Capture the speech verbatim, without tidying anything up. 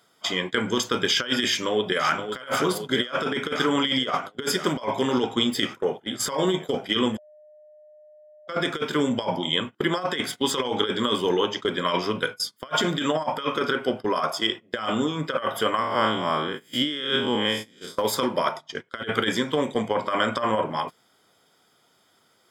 paciente în vârstă de șaizeci și nouă de ani, care a fost zgâriată de către un liliac, găsit în balconul locuinței proprii, sau unui copil în de către un babuin, prima dată expusă la o grădină zoologică din alt județ. Facem din nou apel către populație de a nu interacționa fie sau sălbatice, care prezintă un comportament anormal.